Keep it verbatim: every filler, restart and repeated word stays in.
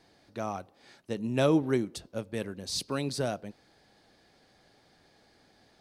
God, that no root of bitterness springs up and